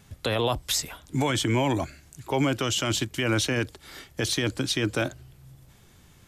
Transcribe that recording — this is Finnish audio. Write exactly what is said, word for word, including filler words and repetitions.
lapsia? Voisimme olla. Kometoissa on sitten vielä se, että, että sieltä, sieltä